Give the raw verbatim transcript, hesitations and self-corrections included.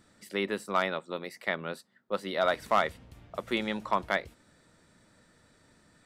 Its latest line of Lumix cameras was the L X five, a premium compact